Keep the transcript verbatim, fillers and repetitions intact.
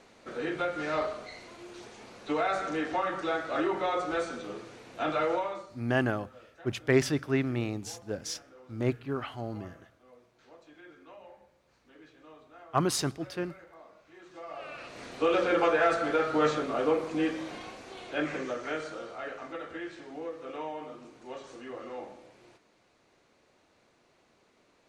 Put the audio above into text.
He let me out to ask me point blank, are you God's messenger? And I was. Meno, which basically means this, make your home in. I'm a simpleton. Don't let anybody ask me that question. I don't need anything like this. I, I'm going to preach your word alone and worship you alone.